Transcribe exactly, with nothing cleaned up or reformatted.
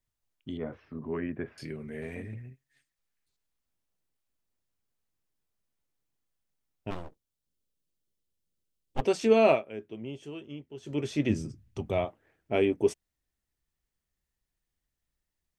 いや、すごいですよね。はい。私は、えっと、ミッションインポッシブルシリーズとか、ああいうこう